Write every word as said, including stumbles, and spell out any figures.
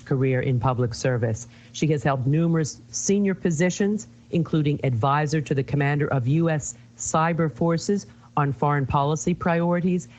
career in public service. She has held numerous senior positions, including advisor to the commander of U S cyber forces on foreign policy priorities